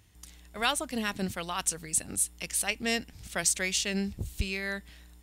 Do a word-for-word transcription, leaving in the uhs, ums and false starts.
Arousal can happen for lots of reasons: excitement, frustration, fear,